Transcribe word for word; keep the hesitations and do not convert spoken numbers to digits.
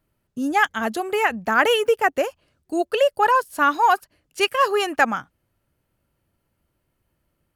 ᱤᱧᱟᱜ ᱟᱸᱡᱚᱢ ᱨᱮᱭᱟᱜ ᱫᱟᱲᱮ ᱤᱫᱤ ᱠᱟᱛᱮ ᱠᱩᱠᱞᱤ ᱠᱚᱨᱟᱣ ᱥᱟᱦᱚᱥ ᱪᱮᱠᱟ ᱦᱩᱭᱮᱱ ᱛᱟᱢᱟ ?